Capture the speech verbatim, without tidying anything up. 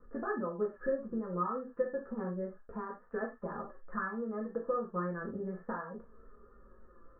The bundle, which proved to be a long strip of canvas, Tad stretched out, tying an end of the clothesline on either side.